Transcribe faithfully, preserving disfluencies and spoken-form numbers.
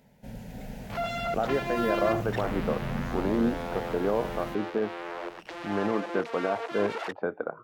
L'àvia feia arròs de quasi tot: conill, rosselló, salsitxes, menuts del pollastre, etcètera.